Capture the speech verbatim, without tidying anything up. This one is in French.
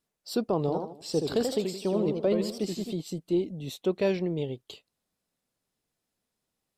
Cependant, cette restriction n'est pas une spécificité du stockage numérique.